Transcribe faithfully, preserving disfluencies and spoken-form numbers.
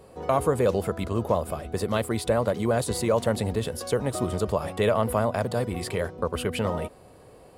Offer available for people who qualify. Visit my freestyle dot U S to see all terms and conditions. Certain exclusions apply. Data on file. Abbott Diabetes Care. For prescription only.